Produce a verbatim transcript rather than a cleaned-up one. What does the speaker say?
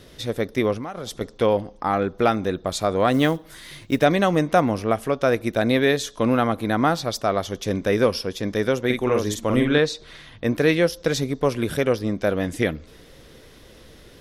efectivos más respecto al plan del pasado año y también aumentamos la flota de quitanieves con una máquina más hasta las ochenta y dos, ochenta y dos vehículos disponibles, entre ellos tres equipos ligeros de intervención.